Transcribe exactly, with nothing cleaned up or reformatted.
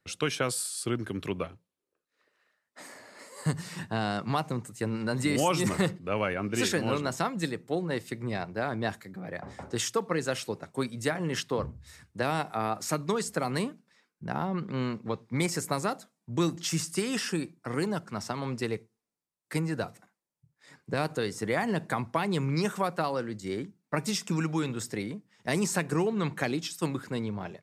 Что сейчас с рынком труда? Матом тут, я надеюсь... Можно? Давай, Андрей, Слушай, можно. ну на самом деле полная фигня, да, мягко говоря. То есть что произошло? Такой идеальный шторм. Да? С одной стороны, да, вот месяц назад был чистейший рынок, на самом деле, кандидата. Да? То есть реально компаниям не хватало людей, практически в любой индустрии, и они с огромным количеством их нанимали.